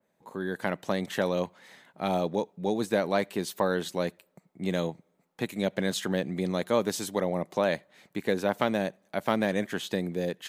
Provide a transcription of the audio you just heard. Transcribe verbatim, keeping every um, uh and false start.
career, kind of playing cello. Uh, what what was that like as far as like, you know, picking up an instrument and being like, oh, this is what I want to play? Because I find that I find that interesting that